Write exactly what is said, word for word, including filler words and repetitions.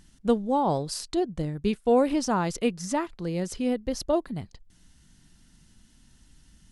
The wall stood there before his eyes exactly as he had bespoken it.